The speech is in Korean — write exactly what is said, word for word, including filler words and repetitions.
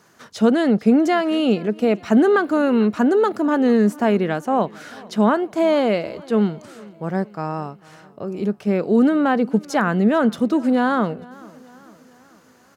저는 굉장히 이렇게 받는 만큼 받는 만큼 하는 스타일이라서 저한테 좀 뭐랄까 어, 이렇게 오는 말이 곱지 않으면 저도 그냥